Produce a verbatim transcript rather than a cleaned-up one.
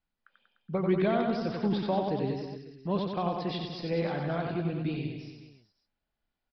But regardless of whose fault it is, most politicians today are not human beings.